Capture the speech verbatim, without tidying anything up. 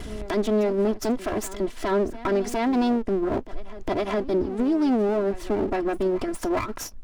engineered leaped in first and found on examining the rope that it had been really worn through by rubbing against the rocks.